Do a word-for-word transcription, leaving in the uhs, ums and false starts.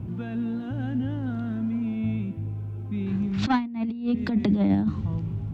Finally ये cut गया।